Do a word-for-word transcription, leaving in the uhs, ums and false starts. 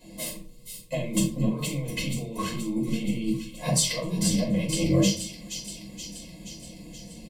and working with people who maybe had struggled in banking or